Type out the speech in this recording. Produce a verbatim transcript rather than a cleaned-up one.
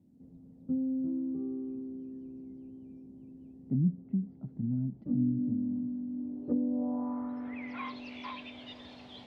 The mysteries of the night unveiled.